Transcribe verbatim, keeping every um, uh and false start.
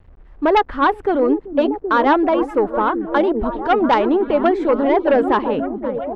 मला खास करून एक आरामदायी सोफा आणि भक्कम डायनिंग टेबल शोधण्यात रस आहे.